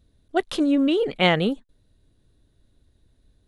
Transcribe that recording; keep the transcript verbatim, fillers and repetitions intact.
What can you mean, Annie?